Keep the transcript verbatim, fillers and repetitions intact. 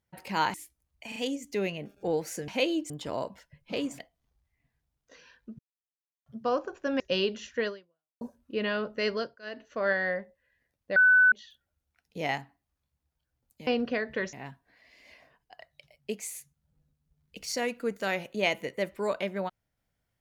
podcast. He's doing an awesome he's job. He's both of them aged really well. You know, they look good for their age. Yeah. yeah. Main characters. Yeah. It's it's so good though. Yeah, that they've brought everyone